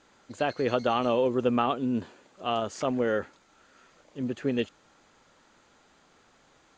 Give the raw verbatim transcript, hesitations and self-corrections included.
exactly Hadana, over the mountain uh, somewhere in between the